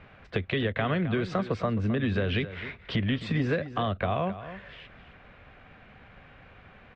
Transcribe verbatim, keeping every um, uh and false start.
c'est qu'il y a quand même deux cent soixante-dix mille usagers qui l'utilisaient encore.